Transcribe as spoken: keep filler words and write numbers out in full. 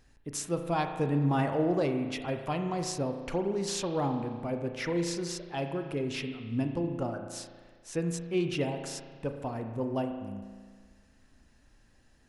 It's the fact that in my old age, I find myself totally surrounded by the choicest aggregation of mental duds since Ajax defied the lightning.